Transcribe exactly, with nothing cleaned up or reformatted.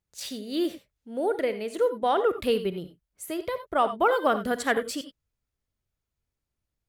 ଛି! ମୁଁ ଡ୍ରେନେଜ୍‌ରୁ ବଲ୍ ଉଠେଇବିନି । ସେଇଟା ପ୍ରବଳ ଗନ୍ଧ ଛାଡ଼ୁଛି ।